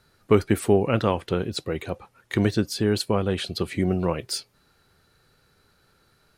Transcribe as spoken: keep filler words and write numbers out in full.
both before and after its breakup, committed serious violations of human rights.